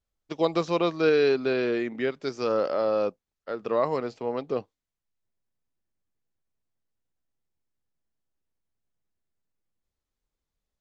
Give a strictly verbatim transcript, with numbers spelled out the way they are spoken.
¿Tú cuántas horas le, le inviertes a, a- al trabajo en este momento?